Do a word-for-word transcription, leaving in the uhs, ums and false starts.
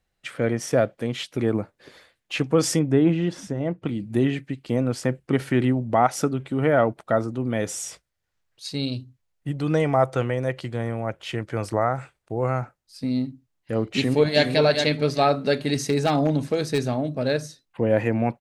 Diferenciado, tem estrela. Tipo assim, desde sempre, desde pequeno, eu sempre preferi o Barça do que o Real, por causa do Messi. Sim, E do Neymar também, né, que ganhou a Champions lá. Porra, sim. é o E time foi que aquela Champions lá daquele seis a um, não foi o seis a um, parece? foi a remontada.